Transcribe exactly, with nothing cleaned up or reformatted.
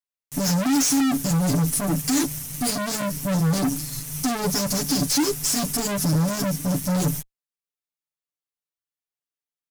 và mưa rông ở huyện Phù Cát, Quy Nhơn, Bình Định từ vài thế kỷ trước di cư vào Nam một lượt.